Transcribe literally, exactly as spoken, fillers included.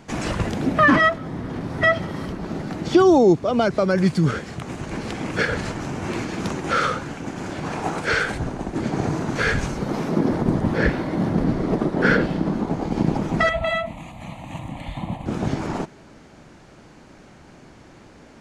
Yo, pas mal, pas mal du tout.